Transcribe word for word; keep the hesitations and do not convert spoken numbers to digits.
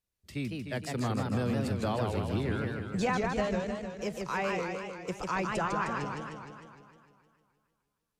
X amount of millions of dollars a year. Yeah, but then if I if I die,